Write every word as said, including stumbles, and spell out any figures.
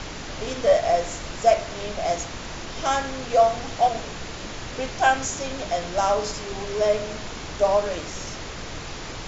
with the exact name as Han Yong-hong, Pritam Singh and Lau Siew Lang Doris.